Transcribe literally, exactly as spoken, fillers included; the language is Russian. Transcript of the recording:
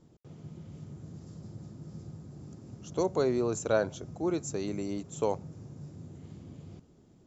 что появилось раньше курица или яйцо